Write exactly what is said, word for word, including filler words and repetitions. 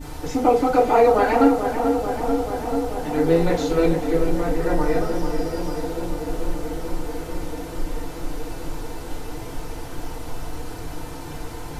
بس انت بتفكر في حاجه معينه يعني باين لك السؤال اللي بتجاوب على حاجه معينه.